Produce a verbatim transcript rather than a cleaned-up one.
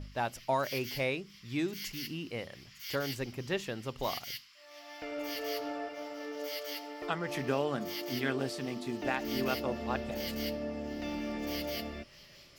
That's R A K U T E N. Terms and conditions apply. I'm Richard Dolan, and you're listening to That U F O Podcast.